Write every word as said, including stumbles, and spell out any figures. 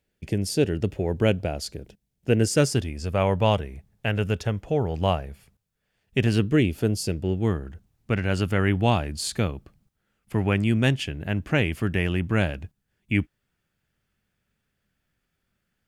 Consider the poor breadbasket, the necessities of our body, and of the temporal life. It is a brief and simple word, but it has a very wide scope. For when you mention and pray for daily bread, you